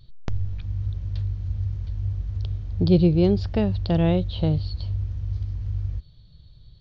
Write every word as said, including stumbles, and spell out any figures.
деревенская вторая часть